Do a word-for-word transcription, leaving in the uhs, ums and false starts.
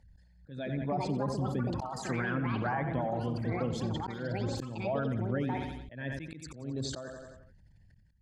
Because I think Russell Wilson's been tossed around in ragdolls over the course of his career at just an alarming rate, and I think it's going to start